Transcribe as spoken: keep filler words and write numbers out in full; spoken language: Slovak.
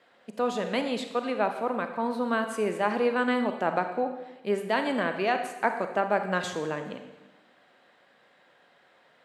To, že menej škodlivá forma konzumácie zahrievaného tabaku je zdanená viac ako tabak na šúľanie.